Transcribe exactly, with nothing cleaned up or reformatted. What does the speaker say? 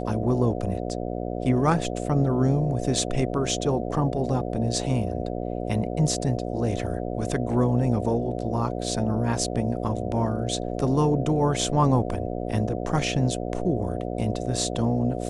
I will open it." He rushed from the room with his paper still crumpled up in his hand. An instant later, with a groaning of old locks and a rasping of bars, the low door swung open, and the Prussians poured into the stone